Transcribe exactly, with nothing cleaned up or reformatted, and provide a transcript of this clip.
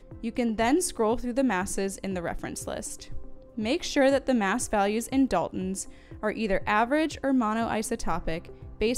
You can then scroll through the masses in the reference list. Make sure that the mass values in Daltons are either average or monoisotopic based